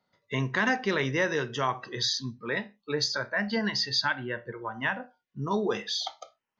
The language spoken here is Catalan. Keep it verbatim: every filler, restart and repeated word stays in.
Encara que la idea del joc és simple, l'estratègia necessària per guanyar no ho és.